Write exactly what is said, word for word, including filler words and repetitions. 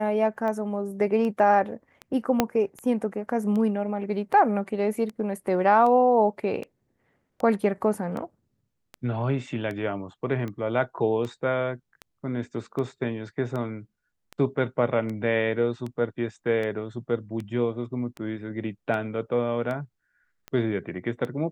y acá somos de gritar y como que siento que acá es muy normal gritar, no quiere decir que uno esté bravo o que cualquier cosa, ¿no? No, y si la llevamos, por ejemplo, a la costa, con estos costeños que son súper parranderos, súper fiesteros, súper bullosos, como tú dices, gritando a toda hora, pues ella tiene que estar como